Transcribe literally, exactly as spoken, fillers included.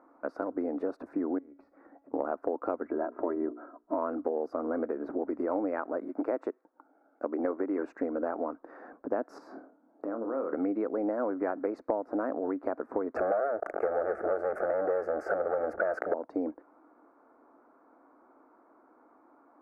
That'll be in just a few weeks. We'll have full coverage of that for you on Bulls Unlimited, as we'll be the only outlet you can catch it. There'll be no video stream of that one. But that's down the road. Immediately now, we've got baseball tonight. We'll recap it for you tomorrow. Again, we'll hear from Jose Fernandez and some of the women's basketball team.